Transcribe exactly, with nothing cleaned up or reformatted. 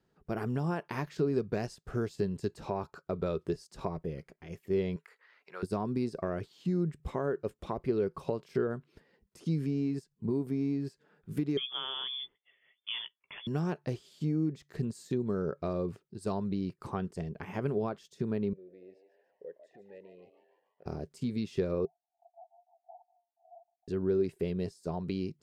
but I'm not actually the best person to talk about this topic. I think, you know, zombies are a huge part of popular culture, T Vs, movies, video. Not a huge consumer of zombie content. I haven't watched too many movies or too many uh, T V shows. There's a really famous zombie